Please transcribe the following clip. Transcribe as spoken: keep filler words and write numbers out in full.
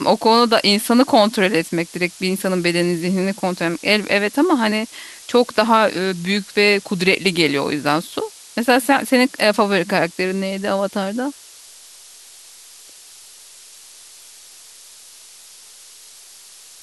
O konuda insanı kontrol etmek, direkt bir insanın bedenini, zihnini kontrol etmek. El- Evet ama hani çok daha e, büyük ve kudretli geliyor o yüzden su. Mesela sen, senin e, favori karakterin neydi Avatar'da?